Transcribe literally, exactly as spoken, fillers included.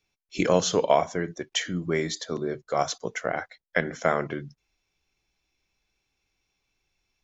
He also authored the Two Ways to Live gospel tract and founded